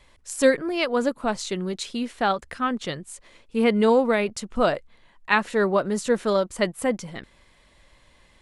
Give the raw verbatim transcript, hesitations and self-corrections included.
Certainly it was a question which he felt conscience he had no right to put after what Mister Phillips had said to him.